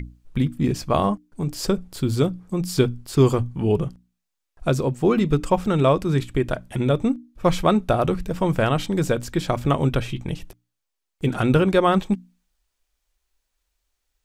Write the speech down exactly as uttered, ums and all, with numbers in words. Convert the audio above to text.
blieb wie es war und S zu S und S zu R wurde. Also obwohl die betroffenen Laute sich später änderten, verschwand dadurch der vom Werner'schen Gesetz geschaffene Unterschied nicht. In anderen germanischen